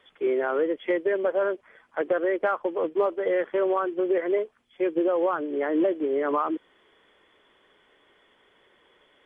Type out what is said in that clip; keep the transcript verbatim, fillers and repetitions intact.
مسكينة وإذا شيء مثلا هالطريقة أخذ أضمد إخي وان ببيعني شيء بدوان يعني لقي ما